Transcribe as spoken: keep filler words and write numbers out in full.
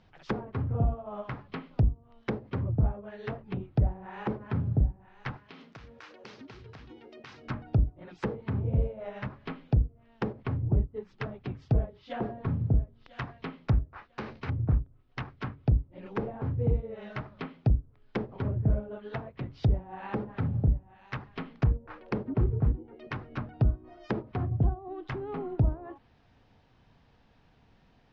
I tried to call, but power let me down. And I'm sitting here with this blank expression. And the way I feel, I wanna curl up like a child.